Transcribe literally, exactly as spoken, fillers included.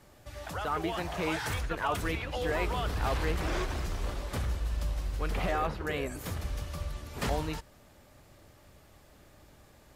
Zombies in cage. It's an outbreak Easter egg. Outbreak. When chaos reigns, only